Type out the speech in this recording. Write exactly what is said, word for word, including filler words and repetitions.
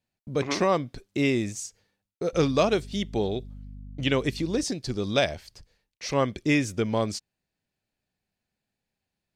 But mm-hmm. Trump is a lot of people, you know, if you listen to the left, Trump is the monster.